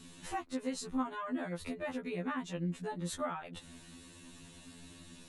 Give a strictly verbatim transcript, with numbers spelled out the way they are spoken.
The effect of this upon our nerves can better be imagined than described.